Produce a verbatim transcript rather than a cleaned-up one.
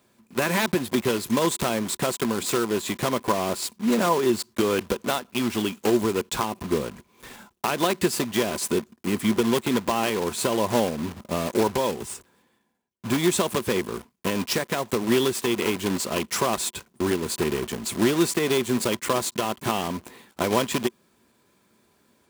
that happens because most times customer service you come across, you know, is good, but not usually over the top good. I'd like to suggest that if you've been looking to buy or sell a home, uh, or both, do yourself a favor and check out the Real Estate Agents I Trust Real Estate Agents. real estate agents I trust dot com. I want you to